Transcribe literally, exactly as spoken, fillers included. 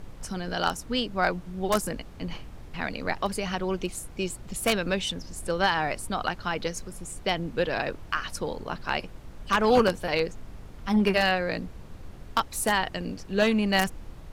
on in the last week where I wasn't inherently re- obviously I had all of these these the same emotions were still there. It's not like I just was a Zen Buddha at all. Like I had all of those, anger and upset and loneliness